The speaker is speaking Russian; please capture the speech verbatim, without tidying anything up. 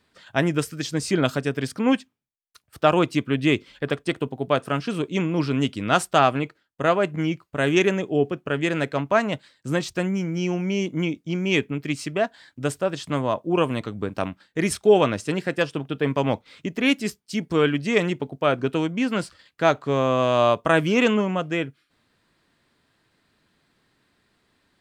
они достаточно сильно хотят рискнуть. Второй тип людей – это те, кто покупает франшизу, им нужен некий наставник, проводник, проверенный опыт, проверенная компания, значит, они не, умеют, не имеют внутри себя достаточного уровня как бы там рискованности, они хотят, чтобы кто-то им помог. И третий тип людей, они покупают готовый бизнес как э, проверенную модель,